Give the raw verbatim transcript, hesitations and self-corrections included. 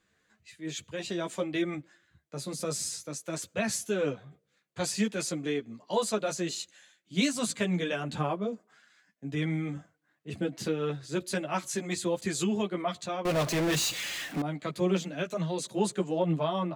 Ich spreche ja von dem, dass uns das, dass das Beste passiert ist im Leben. Außer, dass ich Jesus kennengelernt habe, indem ich mit äh, siebzehn, achtzehn mich so auf die Suche gemacht habe, nachdem ich in meinem katholischen Elternhaus groß geworden war und